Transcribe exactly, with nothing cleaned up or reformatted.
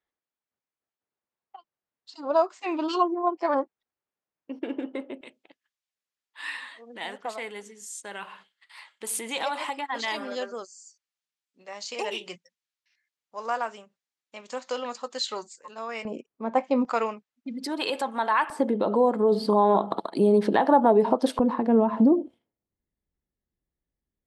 والله أقسم بالله العظيم وأنا كمان. لأ وأنا كمان. الكشري لذيذ الصراحة، بس دي هي أول بتاكل حاجة كشري من غير هنعملها. رز، ده شيء غريب إيه! جدًا، والله العظيم. يعني بتروح تقول له ما تحطش رز، اللي هو يعني ما تاكلي مكرونة. أنتِ بتقولي إيه؟ طب ما العدس بيبقى جوّه الرز، هو يعني في الأغلب ما بيحطش كل حاجة لوحده؟